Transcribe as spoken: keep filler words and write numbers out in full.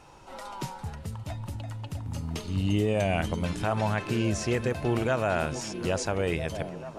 Yeah, comenzamos aquí siete pulgadas, ya sabéis, este